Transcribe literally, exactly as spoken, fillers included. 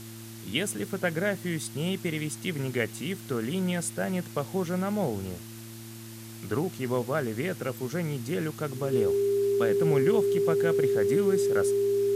Если фотографию с ней перевести в негатив, то линия станет похожа на молнию. Друг его, Валя Ветров, уже неделю как болел, поэтому Левке пока приходилось рас...